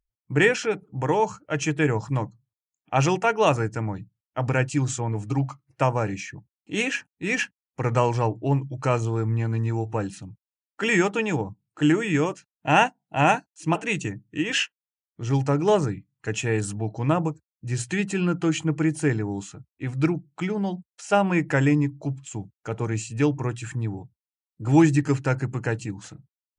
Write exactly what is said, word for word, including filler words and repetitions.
Брешет Брох о четырех ног. А желтоглазый-то мой, обратился он вдруг к товарищу. Ишь, ишь, продолжал он, указывая мне на него пальцем. Клюет у него, клюет. А, а, смотрите, ишь. Желтоглазый, качаясь сбоку на бок, действительно точно прицеливался и вдруг клюнул в самые колени к купцу, который сидел против него. Гвоздиков так и покатился.